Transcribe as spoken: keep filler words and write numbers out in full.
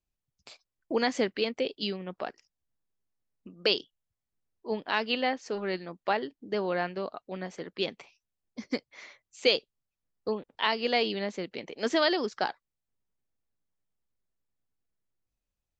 Una serpiente y un nopal. B. Un águila sobre el nopal devorando a una serpiente. C. Un águila y una serpiente. No se vale buscar.